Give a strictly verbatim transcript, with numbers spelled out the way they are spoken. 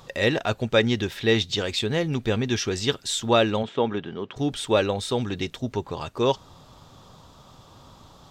Elle, accompagnée de flèches directionnelles, nous permet de choisir soit l'ensemble de nos troupes, soit l'ensemble des troupes au corps à corps.